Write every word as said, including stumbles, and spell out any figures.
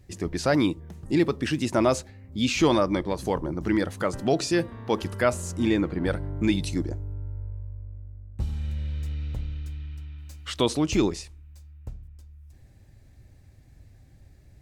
в описании, или подпишитесь на нас еще на одной платформе, например, в Кастбоксе, Pocket Casts или, например, на Ютьюбе. Что случилось?